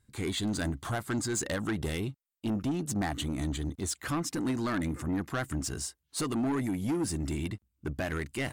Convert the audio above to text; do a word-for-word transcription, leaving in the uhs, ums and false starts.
locations and preferences every day? Indeed's matching engine is constantly learning from your preferences, so the more you use Indeed, the better it gets.